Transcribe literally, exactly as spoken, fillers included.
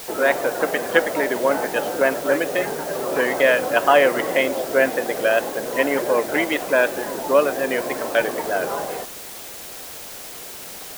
Reactors typically they want to just strength limiting, so you get a higher retained strength in the glass than any of our previous classes as well as any of the competitive classes.